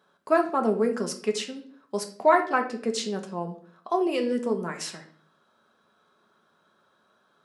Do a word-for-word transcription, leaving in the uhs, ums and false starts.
Grandmother Winkle's kitchen was quite like the kitchen at home, only a little nicer.